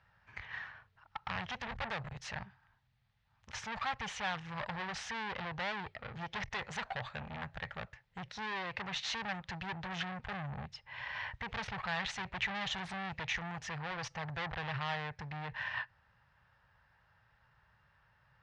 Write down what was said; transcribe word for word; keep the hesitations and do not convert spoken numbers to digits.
Які тобі подобаються? Вслухатися в голоси людей, в яких ти закоханий, наприклад, які якимось чином тобі дуже імпонують. Ти прислухаєшся і починаєш розуміти, чому цей голос так добре лягає тобі